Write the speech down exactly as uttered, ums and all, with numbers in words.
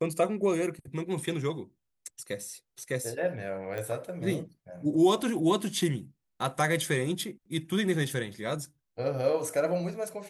Quando tu tá com um goleiro que tu não confia no jogo, esquece. Esquece. É, meu, Assim, exatamente, cara. o, o outro, o outro time ataca diferente e tudo ainda é diferente, ligado? Aham, os caras vão muito mais